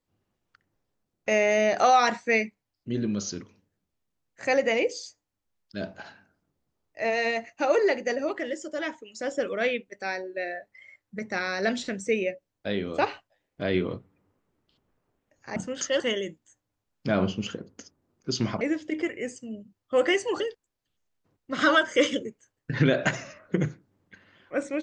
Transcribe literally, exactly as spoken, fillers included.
اه آه، عارفاه. مين اللي ممثله؟ خالد عيش. لا. أه هقول لك، ده اللي هو كان لسه طالع في مسلسل قريب بتاع ال... بتاع لام شمسية. ايوه. صح. ايوه. اسمه مش خالد خالد. لا، مش مش خالد. اسمه محمد. عايزه افتكر اسمه. هو كان اسمه خالد. محمد خالد. لا. اسمه